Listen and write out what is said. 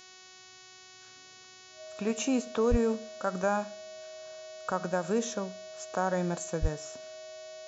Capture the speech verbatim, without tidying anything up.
включи историю когда когда вышел старый мерседес